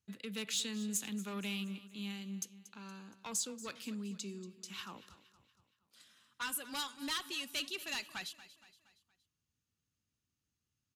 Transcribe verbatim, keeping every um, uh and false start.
evictions and voting, and uh, also what can we do to help? Awesome. Well, Matthew, thank you for that question.